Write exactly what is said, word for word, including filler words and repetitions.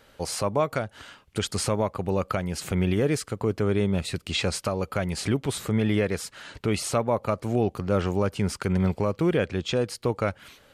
собака. То, что собака была Canis familiaris какое-то время, все-таки сейчас стала Canis lupus familiaris. То есть собака от волка даже в латинской номенклатуре отличается только